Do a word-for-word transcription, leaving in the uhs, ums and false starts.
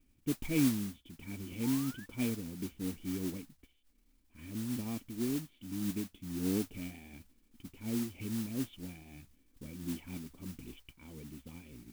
It pains to carry him to Cairo before he awakes, and afterwards leave it to your care to carry him elsewhere when we have accomplished our design.